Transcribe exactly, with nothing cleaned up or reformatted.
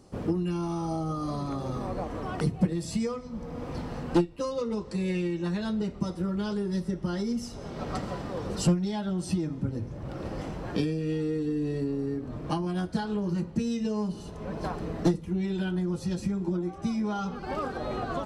una expresión de todo lo que las grandes patronales de este país soñaron siempre. Eh, abaratar los despidos, destruir la negociación colectiva,